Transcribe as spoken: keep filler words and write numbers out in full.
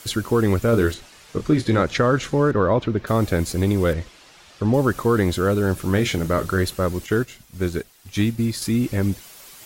this recording with others, but please do not charge for it or alter the contents in any way. For more recordings or other information about Grace Bible Church, visit G B C M D.